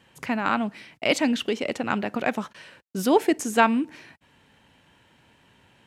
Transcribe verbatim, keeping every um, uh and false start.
keine Ahnung, Elterngespräche, Elternabend, da kommt einfach so viel zusammen.